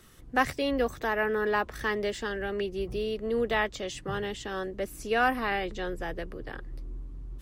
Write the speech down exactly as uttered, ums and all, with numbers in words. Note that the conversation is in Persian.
وقتی این دختران و لبخندشان را می دیدید، نور در چشمانشان بسیار هیجان زده بودند.